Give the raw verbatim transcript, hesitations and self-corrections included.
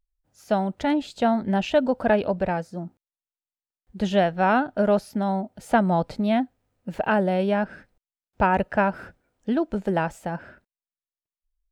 są częścią naszego krajobrazu. Drzewa rosną samotnie w alejach, parkach lub w lasach.